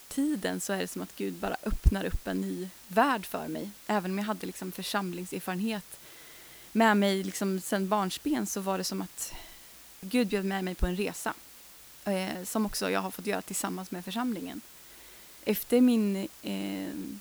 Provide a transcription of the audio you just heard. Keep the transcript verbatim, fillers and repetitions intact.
tiden så är det som att Gud bara öppnar upp en ny värld för mig. Även om jag hade liksom församlingserfarenhet med mig liksom sedan barnsben, så var det som att Gud bjöd med mig på en resa. Eh, som också jag har fått göra tillsammans med församlingen. Efter min eh,